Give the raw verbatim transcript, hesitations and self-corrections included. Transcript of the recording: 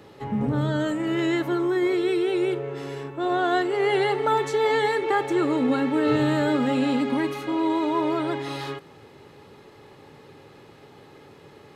Naively, I imagine that you are really grateful